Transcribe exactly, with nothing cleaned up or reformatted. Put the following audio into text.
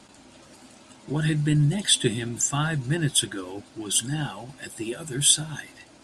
What had been next to him five minutes ago was now at the other side.